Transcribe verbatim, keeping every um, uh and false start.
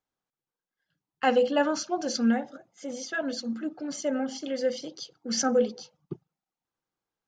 Avec l'avancement de son œuvre, ses histoires ne sont plus consciemment philosophiques ou symboliques.